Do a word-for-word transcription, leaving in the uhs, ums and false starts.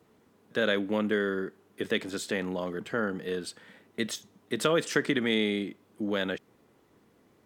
that I wonder if they can sustain longer term is it's it's always tricky to me when a